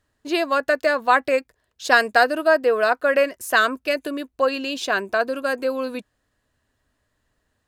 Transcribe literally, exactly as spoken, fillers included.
जे वता त्या वाटेक शांतादुर्गा देवळा कडेन सामकें तुमी पयलीं शांतादुर्गा देवूळ वि